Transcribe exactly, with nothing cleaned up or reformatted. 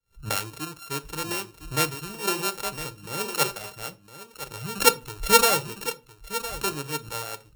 मानसिंह क्षेत्र में मैं जिन लोगों का सम्मान करता था, वहीं जब धोखेबाज हुए तो मुझे बड़ा